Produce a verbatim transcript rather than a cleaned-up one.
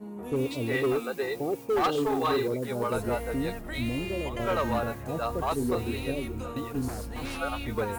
ಅಲ್ಲದೆ ಪಾರ್ಶ್ವವಾಯುವಿಗೆ ಒಳಗಾದ ವ್ಯಕ್ತಿ ಮಂಗಳವಾರದಿಂದ ಆಸ್ಪತ್ರೆಯಲ್ಲಿ